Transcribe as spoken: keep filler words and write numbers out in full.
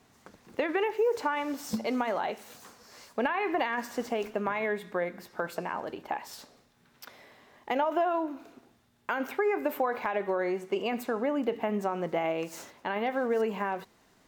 There have been a few times in my life when I have been asked to take the Myers-Briggs personality test. And although on three of the four categories, the answer really depends on the day, and I never really have